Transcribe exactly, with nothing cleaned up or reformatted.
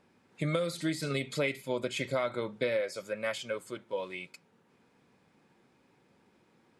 He most recently played for the Chicago Bears of the National Football League.